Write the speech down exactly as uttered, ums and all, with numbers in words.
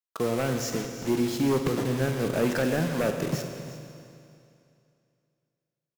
Coavance, dirigido por Fernando Alcalá Bates.